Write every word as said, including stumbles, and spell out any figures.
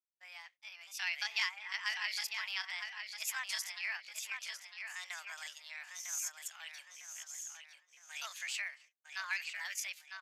But yeah, anyway, sorry, but yeah, I, I, I was just pointing out that it's not just in Europe, it's here too. I know, but like in Europe, it's, it's arguably, it's arguably, like, oh, for sure. Not arguably, I would say, not